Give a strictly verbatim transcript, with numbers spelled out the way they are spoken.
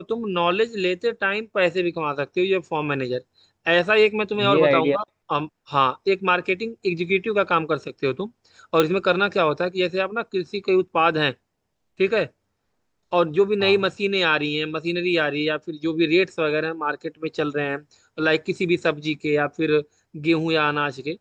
तुम नॉलेज लेते टाइम पैसे भी कमा सकते हो, ये फॉर्म मैनेजर। ऐसा एक मैं तुम्हें और ये आइडिया। बताऊंगा। हम हाँ, एक मार्केटिंग एग्जीक्यूटिव का काम कर सकते हो तुम। और इसमें करना क्या होता है कि जैसे आप ना कृषि के उत्पाद हैं, ठीक है, और जो भी नई हाँ मशीनें आ रही हैं, मशीनरी आ रही है, या फिर जो भी रेट्स वगैरह मार्केट में चल रहे हैं, लाइक किसी भी सब्जी के या फिर गेहूं या अनाज के,